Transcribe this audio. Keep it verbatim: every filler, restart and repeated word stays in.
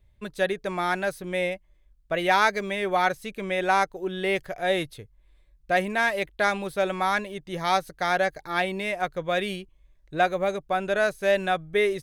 रामचरितमानसमे प्रयागमे वार्षिक मेलाक उल्लेख अछि, तहिना एकटा मुसलमान इतिहासकारक आइन ए अकबरी लगभग पन्द्रह सए नब्बे ईस्वी